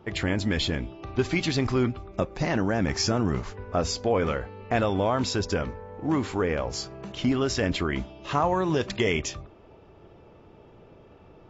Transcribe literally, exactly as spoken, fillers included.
transmission. The features include a panoramic sunroof, a spoiler, an alarm system, roof rails, keyless entry, power liftgate,